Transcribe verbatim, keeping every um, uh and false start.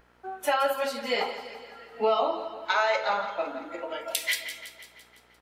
Tell us what you did. Well, I, uh, hold on, let me go back.